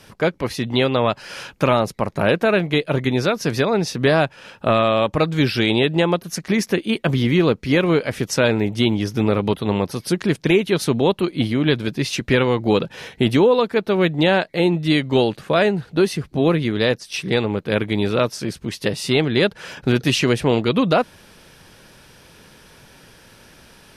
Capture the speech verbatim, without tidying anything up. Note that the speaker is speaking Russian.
как повседневного транспорта. Эта организация взяла на себя э, продвижение Дня мотоциклиста и объявила первый официальный день езды на работу на мотоцикле в третью субботу июля две тысячи первого года. Идеолог этого дня Энди Голдфайн до сих пор является членом этой организации спустя семь лет, в две тысячи восьмом году, да,